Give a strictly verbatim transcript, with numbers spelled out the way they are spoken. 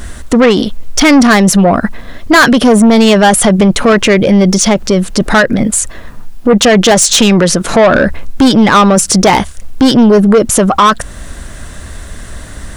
Three, ten times more. Not because many of us have been tortured in the detective departments, which are just chambers of horror, beaten almost to death, beaten with whips of ox...